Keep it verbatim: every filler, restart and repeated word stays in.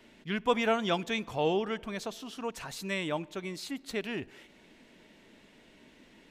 율법이라는 영적인 거울을 통해서 스스로 자신의 영적인 실체를